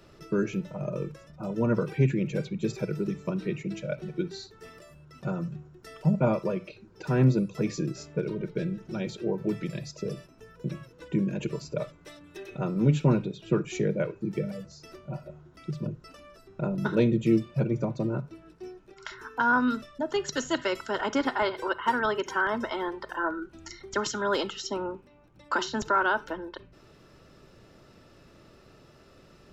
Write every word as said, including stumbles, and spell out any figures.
version of uh, one of our Patreon chats. We just had a really fun Patreon chat, and it was um, all about like times and places that it would have been nice or would be nice to, you know, do magical stuff. Um, and we just wanted to sort of share that with you guys uh, this month. Um, Lane, did you have any thoughts on that? Um, nothing specific, but I did. I had a really good time, and um, there were some really interesting questions brought up, and